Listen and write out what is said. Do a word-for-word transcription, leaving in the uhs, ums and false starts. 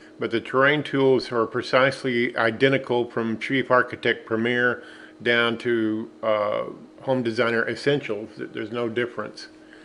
but the terrain tools are precisely identical from Chief Architect Premier down to uh, Home Designer Essentials. There's no difference.